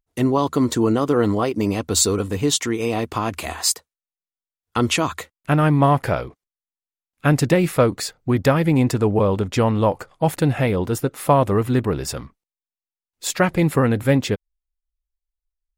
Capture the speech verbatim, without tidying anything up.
and welcome to another enlightening episode of the History A I Podcast. I'm Chuck. And I'm Marco. And today, folks, we're diving into the world of John Locke, often hailed as the father of liberalism. Strap in for an adventure